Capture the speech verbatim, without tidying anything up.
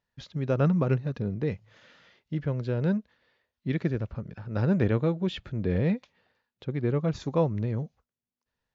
싶습니다라는 말을 해야 되는데 이 병자는 이렇게 대답합니다. 나는 내려가고 싶은데 저기 내려갈 수가 없네요.